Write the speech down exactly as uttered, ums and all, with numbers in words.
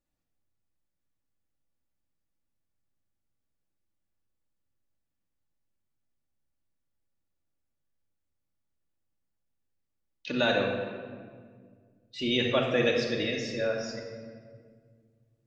Claro, sí, es parte de la experiencia, sí.